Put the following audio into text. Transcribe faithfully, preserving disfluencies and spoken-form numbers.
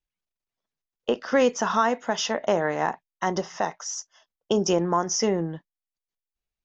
It creates a high pressure area and affects Indian monsoon.